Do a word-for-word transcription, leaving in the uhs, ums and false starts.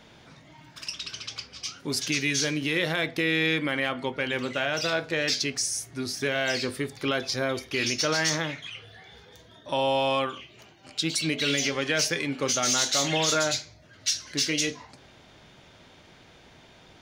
उसकी रीज़न ये है कि मैंने आपको पहले बताया था कि चिक्स दूसरा जो फिफ्थ क्लच है उसके निकल आए हैं और चिक्स निकलने की वजह से इनको दाना कम हो रहा है, क्योंकि ये